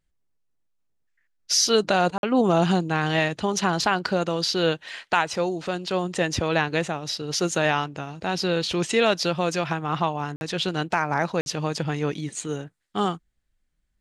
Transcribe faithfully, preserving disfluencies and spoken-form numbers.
是的，它入门很难诶，通常上课都是打球五分钟，捡球两个小时，是这样的。但是熟悉了之后就还蛮好玩的，就是能打来回之后就很有意思。嗯。